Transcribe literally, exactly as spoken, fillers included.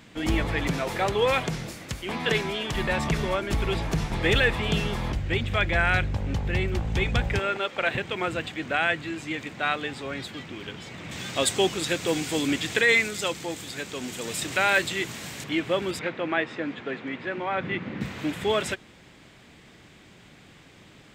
Duinha para eliminar o calor e um treininho de dez quilômetros, bem levinho, bem devagar, um treino bem bacana para retomar as atividades e evitar lesões futuras. Aos poucos retomo o volume de treinos, aos poucos retomo velocidade e vamos retomar esse ano de dois mil e dezenove com força.